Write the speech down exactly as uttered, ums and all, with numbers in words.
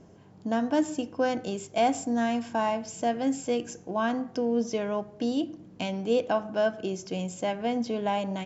number sequence is S nine five seven six one two zero P and date of birth is twenty seven July nineteen